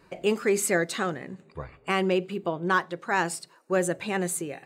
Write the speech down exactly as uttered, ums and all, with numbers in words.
increased serotonin right. and made people not depressed was a panacea.